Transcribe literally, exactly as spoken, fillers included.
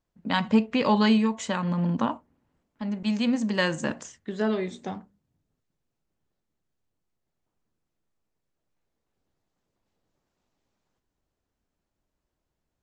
Yani pek bir olayı yok şey anlamında. Hani bildiğimiz bir lezzet. Güzel o yüzden.